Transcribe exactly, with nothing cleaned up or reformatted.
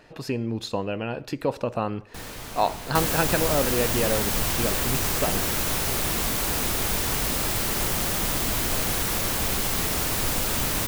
på sin motståndare, men jag tycker ofta att han ja, han, han kan nog överreagera över sitt spel på vissa.